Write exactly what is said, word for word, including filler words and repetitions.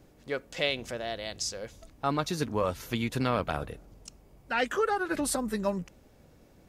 You're paying for that answer. How much is it worth for you to know about it? I could add a little something on